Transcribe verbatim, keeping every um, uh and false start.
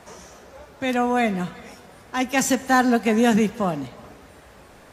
Pero bueno, hay que aceptar lo que Dios dispone.